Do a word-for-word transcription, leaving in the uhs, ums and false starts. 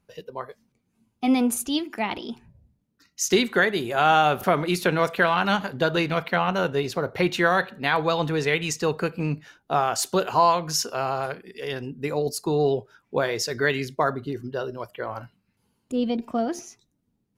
hit the market. And then Steve Grady. Steve Grady uh, from Eastern North Carolina, Dudley, North Carolina, the sort of patriarch, now well into his eighties, still cooking uh, split hogs uh, in the old school way. So Grady's Barbecue from Dudley, North Carolina. David Close.